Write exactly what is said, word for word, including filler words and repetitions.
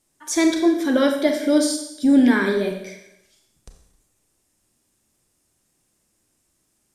Stadtzentrum verläuft der Fluss Dunajec.